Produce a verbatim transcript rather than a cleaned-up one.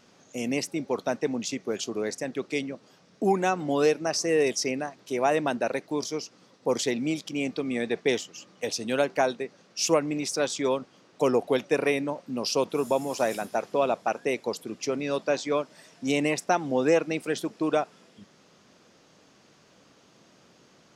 en este importante municipio del suroeste antioqueño una moderna sede del SENA que va a demandar recursos por seis mil quinientos millones de pesos. El señor alcalde, su administración, colocó el terreno, nosotros vamos a adelantar toda la parte de construcción y dotación y en esta moderna infraestructura